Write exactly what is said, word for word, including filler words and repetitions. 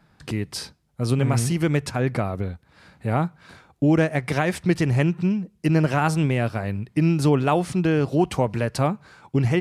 geht. Also eine mhm. massive Metallgabel. Ja? Oder er greift mit den Händen in ein Rasenmäher rein, in so laufende Rotorblätter und hält